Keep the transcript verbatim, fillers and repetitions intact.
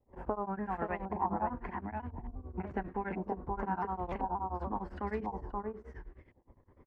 phone or a camera. camera. It's important to tell small stories. Small stories.